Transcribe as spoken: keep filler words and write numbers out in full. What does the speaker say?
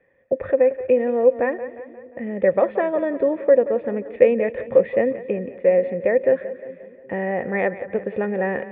opgewekt in Europa. Uh, er was daar al een doel voor, dat was namelijk tweeëndertig procent in tweeduizend dertig. Uh, maar ja, dat is lange la-